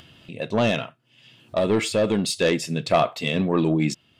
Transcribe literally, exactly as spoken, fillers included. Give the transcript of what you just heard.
Atlanta. Other southern states in the top ten were Louisiana,